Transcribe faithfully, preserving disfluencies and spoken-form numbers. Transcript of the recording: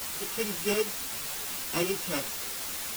The kitty's good. I need to